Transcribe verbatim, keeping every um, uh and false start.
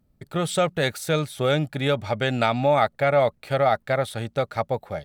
Microsoft Excel ସ୍ୱୟଂକ୍ରିୟ ଭାବେ ନାମ ଆକାର ଅକ୍ଷର ଆକାର ସହିତ ଖାପ ଖୁଆଏ ।